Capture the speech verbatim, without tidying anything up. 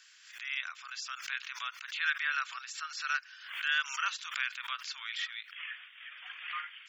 د افغانستان په ارتباط په تېره بیا له افغانستان سره د مرستو په ارتباط څه ویل شوي؟